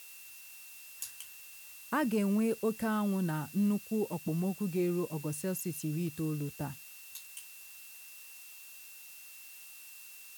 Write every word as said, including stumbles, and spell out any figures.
A ga-enwe oke anwụ na nnukwu okpomọkụ ga-eru ogo Celsius iri itoolu taa.